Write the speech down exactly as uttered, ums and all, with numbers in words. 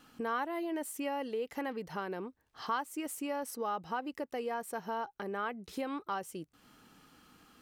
नारायणस्य लेखनविधानं हास्यस्य स्वाभाविकतया सह अनाढ्यम् आसीत्।